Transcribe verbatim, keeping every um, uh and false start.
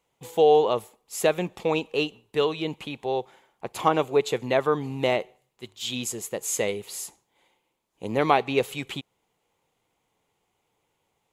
full of seven point eight billion people, a ton of which have never met the Jesus that saves. And there might be a few people